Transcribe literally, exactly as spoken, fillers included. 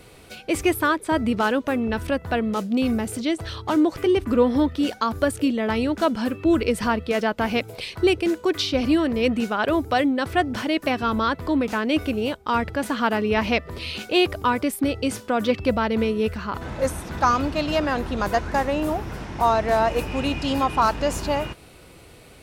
इसके साथ साथ दीवारों पर नफरत पर मबनी मैसेजेस और मुख्तलिफ ग्रोहों की आपस की लड़ाइयों का भरपूर इजहार किया जाता है। लेकिन कुछ शहरियों ने दीवारों पर नफरत भरे पैगामात को मिटाने के लिए आर्ट का सहारा लिया है। एक आर्टिस्ट ने इस प्रोजेक्ट के बारे में ये कहा, इस काम के लिए मैं उनकी मदद कर रही हूँ और एक पूरी टीम ऑफ आर्टिस्ट है।